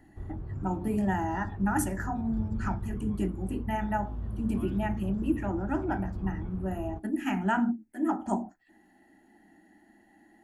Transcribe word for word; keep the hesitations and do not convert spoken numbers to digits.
Đầu tiên là nó sẽ không học theo chương trình của Việt Nam đâu. Chương trình Việt Nam thì em biết rồi, nó rất là đặt nặng về tính hàn lâm, tính học thuật.